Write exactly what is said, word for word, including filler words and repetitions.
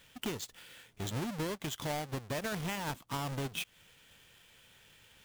His new book is called The Better Half on the